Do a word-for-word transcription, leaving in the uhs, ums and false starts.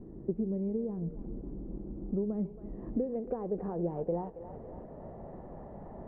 ดูพิมพ์วันนี้หรือยังรู้ไหมเรื่องนั้นกลายเป็นข่าวใหญ่ไปแล้ว